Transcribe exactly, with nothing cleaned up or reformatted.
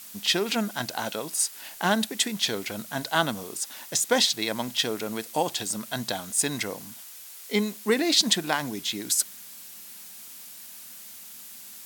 children and adults, and between children and animals, especially among children with autism and Down syndrome. In relation to language use,